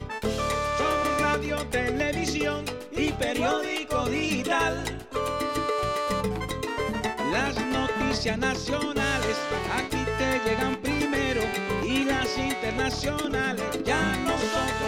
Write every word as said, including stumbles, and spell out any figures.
Somos radio, televisión y periódico digital. Las noticias nacionales aquí te llegan primero y las internacionales ya nosotros